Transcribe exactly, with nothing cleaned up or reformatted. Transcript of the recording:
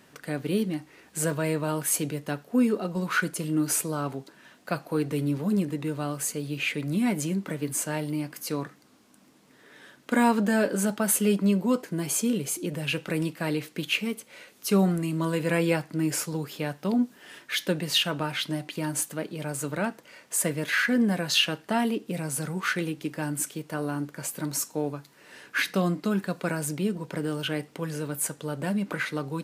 короткое время завоевал себе такую оглушительную славу, какой до него не добивался еще ни один провинциальный актер. Правда, за последний год носились и даже проникали в печать темные маловероятные слухи о том, что бесшабашное пьянство и разврат совершенно расшатали и разрушили гигантский талант Костромского, что он только по разбегу продолжает пользоваться плодами прошлогодней